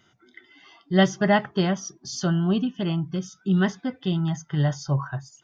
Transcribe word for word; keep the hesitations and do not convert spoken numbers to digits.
Las brácteas son muy diferentes y más pequeñas que las hojas.